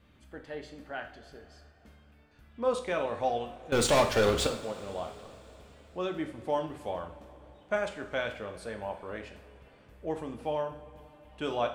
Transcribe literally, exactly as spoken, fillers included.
transportation practices. Most cattle are hauled in a stock trailer at some point in their lifetime, whether it be from farm to farm, pasture to pasture on the same operation, or from the farm to the light